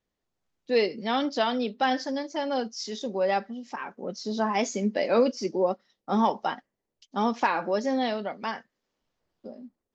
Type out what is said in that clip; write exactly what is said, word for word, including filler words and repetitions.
对，然后只要你办申根签的起始国家不是法国，其实还行，北欧几国很好办，然后法国现在有点慢。对。